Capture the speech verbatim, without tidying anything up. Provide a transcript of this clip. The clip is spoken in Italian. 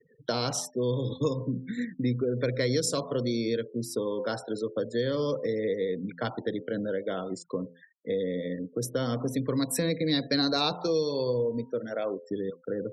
tasto di, perché io soffro di reflusso gastroesofageo e mi capita di prendere Gaviscon. E questa, questa informazione che mi hai appena dato mi tornerà utile, io credo.